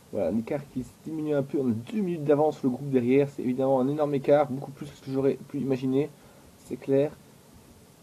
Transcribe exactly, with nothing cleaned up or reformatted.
Voilà, un écart qui se diminue un peu, on a deux minutes d'avance sur le groupe derrière, c'est évidemment un énorme écart, beaucoup plus que ce que j'aurais pu imaginer, c'est clair.